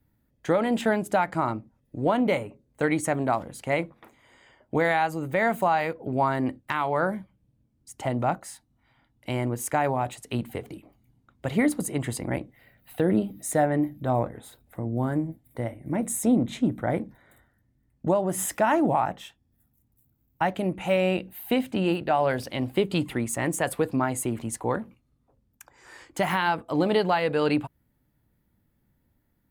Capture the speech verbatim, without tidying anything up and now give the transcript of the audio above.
drone insurance dot com, one day, thirty-seven dollars, okay? Whereas with Verifly, one hour, it's ten bucks, and with Skywatch, it's eight fifty. But here's what's interesting, right? thirty-seven dollars for one day. It might seem cheap, right? Well, with Skywatch, I can pay fifty-eight dollars and fifty-three cents, that's with my safety score, to have a limited liability